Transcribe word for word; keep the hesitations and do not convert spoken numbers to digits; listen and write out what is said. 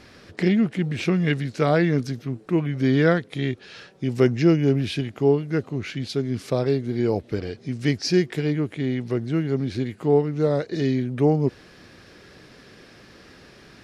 Credo che bisogna evitare innanzitutto l'idea che il Vangelo della Misericordia consista nel fare delle opere. Invece credo che il Vangelo della Misericordia è il dono